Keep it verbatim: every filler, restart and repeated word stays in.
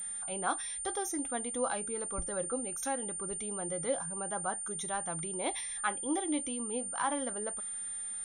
ஏன்னா two thousand twenty two IPL பொறுத்த வரைக்கும் எக்ஸ்ட்ரா ரெண்டு புது டீம் வந்தது, அகமதாபாத், குஜராத் அப்படின்னு. அண்ட் இந்த ரெண்டு டீமுமே வேற லெவலில்